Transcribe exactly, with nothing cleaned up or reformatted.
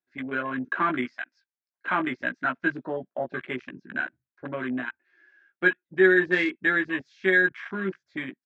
if you will, in comedy sense. Comedy sense, not physical altercations. They're not promoting that. But there is a there is a shared truth to